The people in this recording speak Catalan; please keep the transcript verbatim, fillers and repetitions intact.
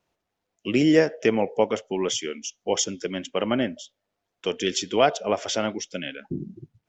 L'illa té molt poques poblacions o assentaments permanents, tots ells situats a la façana costanera.